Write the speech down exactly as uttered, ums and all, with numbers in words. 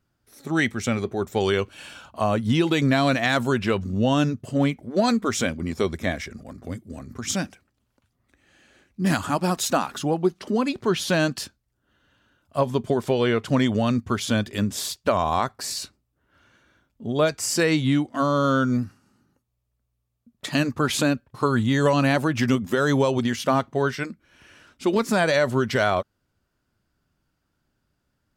three percent of the portfolio, uh, yielding now an average of one point one percent when you throw the cash in, one point one percent. Now, how about stocks? Well, with twenty percent of the portfolio, twenty-one percent in stocks, let's say you earn ten percent per year on average. You're doing very well with your stock portion. So what's that average out?